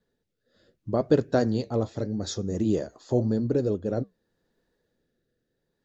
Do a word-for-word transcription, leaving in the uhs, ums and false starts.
Va pertànyer a la francmaçoneria, fou membre del Gran